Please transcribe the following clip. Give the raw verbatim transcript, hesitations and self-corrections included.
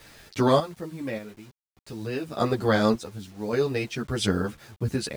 Drawn from humanity to live on the grounds of his royal nature preserve with his